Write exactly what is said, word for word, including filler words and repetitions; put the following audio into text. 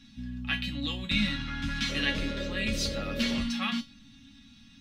I can load in and I can play stuff on top